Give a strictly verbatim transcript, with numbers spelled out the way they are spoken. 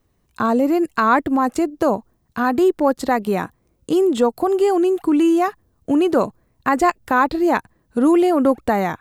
ᱟᱞᱮᱨᱮᱱ ᱟᱨᱴ ᱢᱟᱪᱮᱫ ᱫᱚ ᱟᱹᱰᱤᱭ ᱯᱚᱪᱨᱟ ᱜᱮᱭᱟ ᱾ ᱤᱧ ᱡᱚᱠᱷᱚᱱ ᱜᱮ ᱩᱱᱤᱧ ᱠᱩᱞᱤᱭᱮᱭᱟ, ᱩᱱᱤ ᱫᱚ ᱟᱡᱟᱜ ᱠᱟᱴᱷ ᱨᱮᱭᱟᱜ ᱨᱩᱞᱮ ᱚᱰᱚᱠ ᱛᱟᱭᱟ ᱾